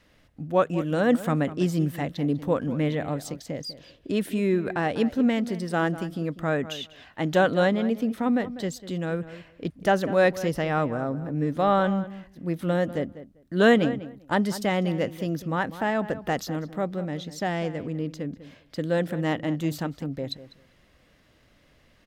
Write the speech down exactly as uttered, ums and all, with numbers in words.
what you learn from it is in fact an important measure of success. If you uh, implement a design thinking approach and don't learn anything from it, just, you know, it doesn't work, so you say, oh, well, and move on. We've learned that learning, understanding that things might fail, but that's not a problem, as you say, that we need to, to learn from that and do something better.